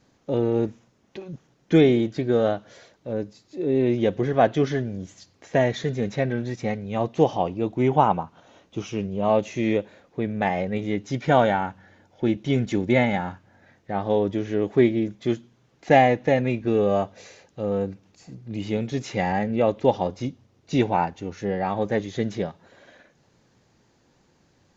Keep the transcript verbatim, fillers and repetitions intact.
呃，对对，这个，呃呃，也不是吧，就是你在申请签证之前，你要做好一个规划嘛，就是你要去会买那些机票呀，会订酒店呀，然后就是会就在在那个呃旅行之前要做好计计划，就是然后再去申请。